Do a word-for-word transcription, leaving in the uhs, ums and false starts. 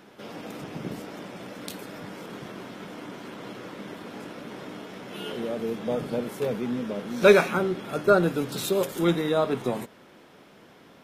دقحن عداني دنتسو ويلي يا بدون